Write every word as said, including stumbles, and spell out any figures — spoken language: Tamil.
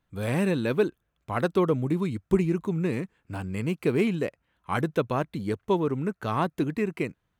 வேற லெவல்! படத்தோட முடிவு இப்படி இருக்கும்னு நான் நினைக்கவே இல்ல. அடுத்த பார்ட் எப்ப வரும்னு காத்துக்கிட்டு இருக்கேன்.